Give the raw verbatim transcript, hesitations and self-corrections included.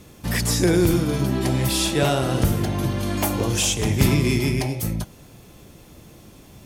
Yaktın eşya boş evi